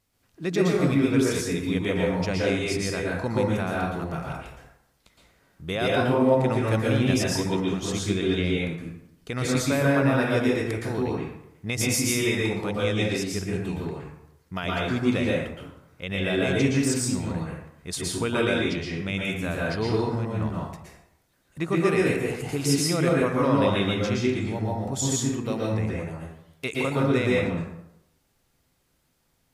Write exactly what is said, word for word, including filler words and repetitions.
Leggiamo i primi due versetti di cui abbiamo già ieri sera commentato una parte. Beato l'uomo che non cammina secondo il consiglio degli empi, che non si ferma nella via dei peccatori, né si siede in compagnia degli schernitori, ma il cui diletto è nella legge del Signore, e su quella legge medita giorno e notte. Ricorderete che il Signore parlò nei Vangeli di un uomo posseduto da un demone, e quando il demone